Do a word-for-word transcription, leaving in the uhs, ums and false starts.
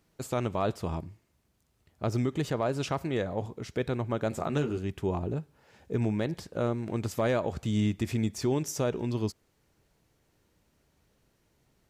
ist da eine Wahl zu haben. Also möglicherweise schaffen wir ja auch später nochmal ganz andere Rituale. Im Moment, ähm, und das war ja auch die Definitionszeit unseres